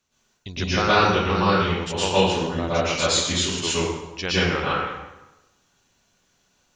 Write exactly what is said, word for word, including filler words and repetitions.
In Japan, the domani was also rebadged as Isuzu Gemini.